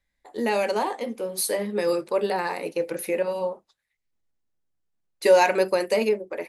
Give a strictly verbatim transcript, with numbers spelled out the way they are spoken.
La verdad, entonces me voy por la de que prefiero yo darme cuenta de que me parezco